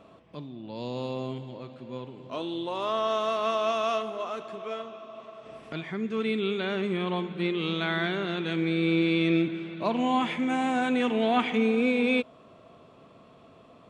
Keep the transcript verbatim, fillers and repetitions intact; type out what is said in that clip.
الله أكبر الله أكبر. الحمد لله رب العالمين الرحمن الرحيم